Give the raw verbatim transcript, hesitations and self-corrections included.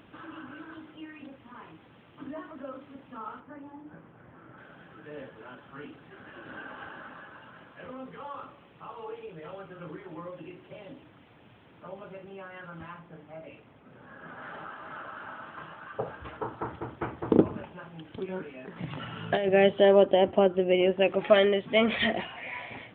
Really serious time. You ever go to a dog for him? Today, but not free. Everyone's gone. Halloween, they all went to the real world to get candy. Don't look at me, I have a massive headache. Oh, that's nothing serious. Alright guys, sorry about that. Pause the video so I can find this thing.